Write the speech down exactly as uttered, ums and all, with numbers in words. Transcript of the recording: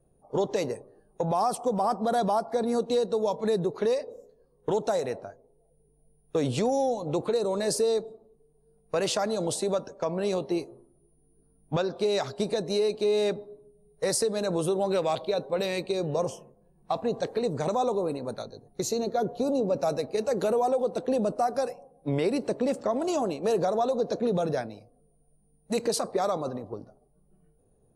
रोते जाए। और बांस को बात बराए बात करनी होती है तो वो अपने दुखड़े रोता ही रहता है। तो यूं दुखड़े रोने से परेशानी और मुसीबत कम नहीं होती, बल्कि हकीकत ये कि ऐसे मैंने बुजुर्गों के वाकयात पढ़े हैं कि बरस अपनी तकलीफ घर वालों को भी नहीं बताते थे। किसी ने कहा क्यों नहीं बताते? कहता घर वालों को तकलीफ बताकर मेरी तकलीफ कम नहीं होनी, मेरे घर वालों की तकलीफ बढ़ जानी है। ये कैसा प्यारा मदनी फूल था।